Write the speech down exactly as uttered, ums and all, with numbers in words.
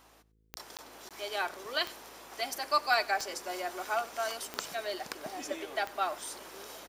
ja jarrulle. Tehdään sitä koko ajan sitä jarrua. Halutaan joskus kävelläkin vähän, se pitää paussia.